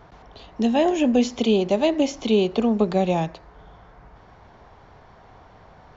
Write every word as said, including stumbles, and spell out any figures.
давай уже быстрей давай быстрей трубы горят